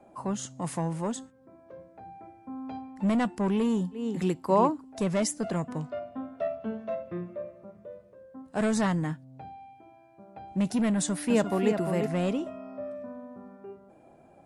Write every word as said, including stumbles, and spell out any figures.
ο φόβος, με ένα πολύ γλυκό και ευαίσθητο τρόπο. Ροζάνα, με κείμενο Σοφία Πολίτου Βερβέρη,